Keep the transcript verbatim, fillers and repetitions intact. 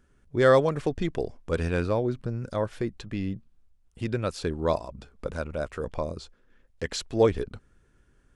We are a wonderful people, but it has always been our fate to be," he did not say robbed, but added after a pause, "exploited."